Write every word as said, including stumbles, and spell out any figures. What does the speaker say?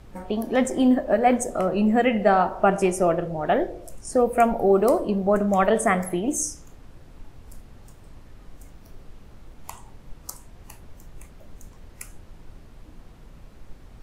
Let's in, uh, let's uh, inherit the purchase order model. So from Odoo, import models and fields.